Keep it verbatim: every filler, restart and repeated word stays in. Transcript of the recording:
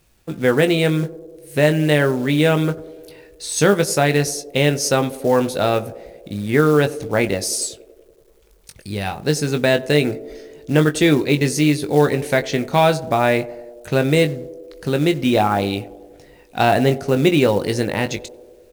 Verenium, Venereum, cervicitis, and some forms of urethritis. Yeah, this is a bad thing. Number two, a disease or infection caused by chlamyd, chlamydia. Uh, and then chlamydial is an adjective.